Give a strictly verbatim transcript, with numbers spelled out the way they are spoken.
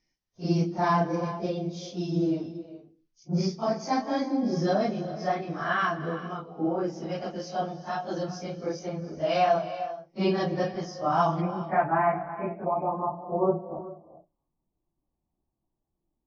que está, de repente, pode ser atrás de um desânimo, desanimado, alguma coisa, você vê que a pessoa não está fazendo cem por cento dela, nem na vida pessoal, nem no trabalho, tem que tomar uma força.